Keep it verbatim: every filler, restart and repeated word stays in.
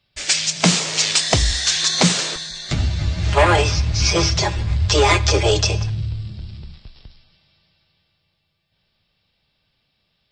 Voice system deactivated.